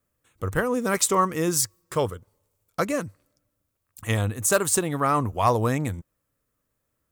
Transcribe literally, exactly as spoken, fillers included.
But apparently the next storm is COVID. Again. And instead of sitting around wallowing and